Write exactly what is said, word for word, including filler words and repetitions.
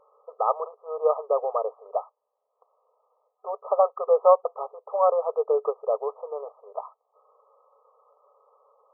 마무리 지으려 한다고 말했습니다. 또 차관급에서 다시 통화를 하게 될 것이라고 설명했습니다.